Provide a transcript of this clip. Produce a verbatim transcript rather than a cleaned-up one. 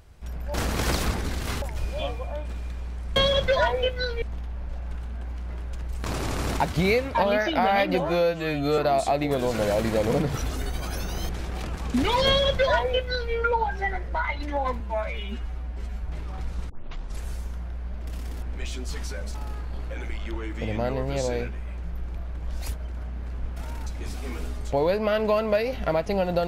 Again? Alright, alright, you're good, you're good. I'll, I'll leave it alone, man. I'll leave it alone. No, don't give me loads and buy your boy. Mission success. Enemy U A V in your vicinity is imminent. Boy, where's man gone, boy? I'm I think on the done.